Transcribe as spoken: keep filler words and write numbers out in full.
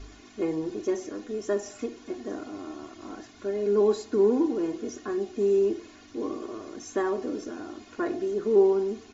And we just, we just sit at the uh, very low stool where this auntie will sell those uh, fried bee hoon.